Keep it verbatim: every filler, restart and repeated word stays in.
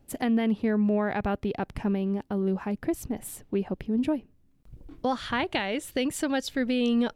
and then hear more about the upcoming Aloha Christmas. We hope you enjoy. Well, hi guys. Thanks so much for being